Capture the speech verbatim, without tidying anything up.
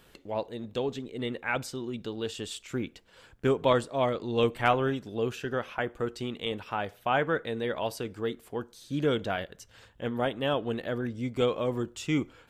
while indulging in an absolutely delicious treat. Built Bars are low calorie, low sugar, high protein, and high fiber, and they're also great for keto diets. And right now, whenever you go over to